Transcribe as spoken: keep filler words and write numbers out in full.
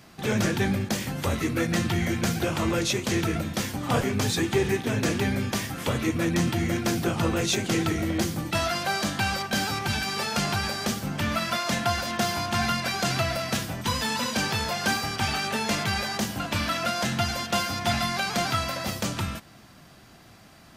Dönelim Fadime'nin düğününde halay çekelim. Halimize geri dönelim. Fadime'nin düğününde halay çekelim.